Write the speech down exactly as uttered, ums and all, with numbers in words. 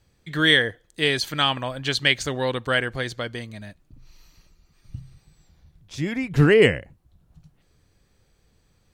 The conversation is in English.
Greer is phenomenal and just makes the world a brighter place by being in it. Judy Greer.